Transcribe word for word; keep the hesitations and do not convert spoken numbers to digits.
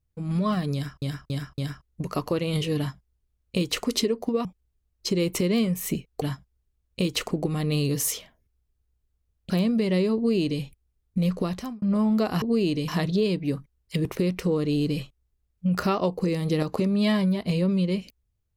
omu mwanya bukakora enjura, ekiku kirikubaho kireetera ensi ekikuguma neeyosya. Embeera y'obwire neekwata munonga aha bwire hari ebyo ebitwetooriire nka okweyongyera kw'emyanya eyomire,